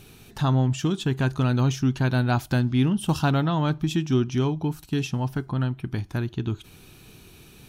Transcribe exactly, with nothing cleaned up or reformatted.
تمام شد، شرکت کننده ها شروع کردن رفتن بیرون. سخنرانه آمد پیش جورجیا و گفت که شما فکر کنم که بهتره که دکتر